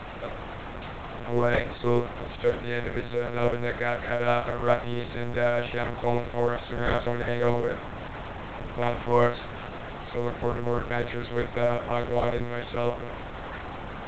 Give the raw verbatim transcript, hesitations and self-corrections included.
Alright, so starting the end of his love and the cat cut off and Rodney and uh, Shem Coleman for us and uh, something to hang over with. Plan for us. So look forward to more adventures with uh, Ogwad and myself.